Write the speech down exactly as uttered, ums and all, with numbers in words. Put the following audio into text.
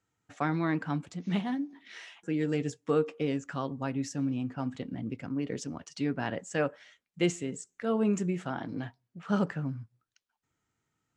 Far More Incompetent Man. So your latest book is called Why Do So Many Incompetent Men Become Leaders and What to Do About It. So this is going to be fun. Welcome.